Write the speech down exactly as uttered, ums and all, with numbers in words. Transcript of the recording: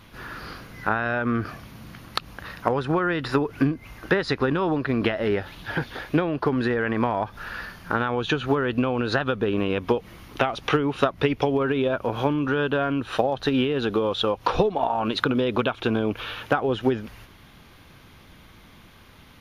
Um, I was worried that basically no one can get here. No one comes here anymore, and I was just worried no one has ever been here, but that's proof that people were here one hundred forty years ago, so come on, it's going to be a good afternoon. That was with